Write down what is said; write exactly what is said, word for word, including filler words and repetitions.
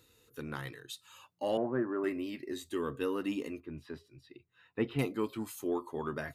the Niners. All they really need is durability and consistency. They can't go through four quarterbacks